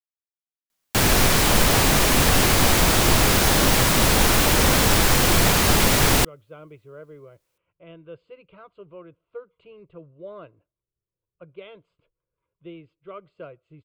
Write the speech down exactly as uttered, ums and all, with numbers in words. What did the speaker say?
Drug zombies are everywhere. And the city council voted thirteen to one against these drug sites, these